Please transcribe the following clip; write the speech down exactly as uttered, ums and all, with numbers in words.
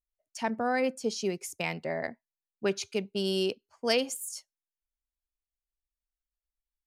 temporary tissue expander, which could be placed